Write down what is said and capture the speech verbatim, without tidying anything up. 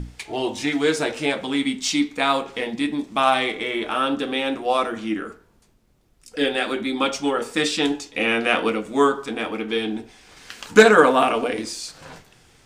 Well, gee whiz, I can't believe he cheaped out and didn't buy a on-demand water heater. And that would be much more efficient, and that would have worked, and that would have been better a lot of ways.